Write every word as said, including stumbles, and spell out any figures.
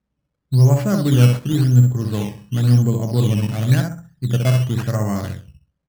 Волоса были отстрижены в кружок, на нем был оборванный армяк и татарские шаровары.